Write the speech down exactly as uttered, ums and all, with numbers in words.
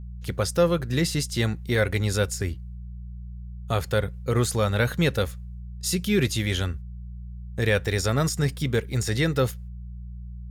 поставок для систем и организаций. Автор Руслан Рахметов, Security Vision. Ряд резонансных киберинцидентов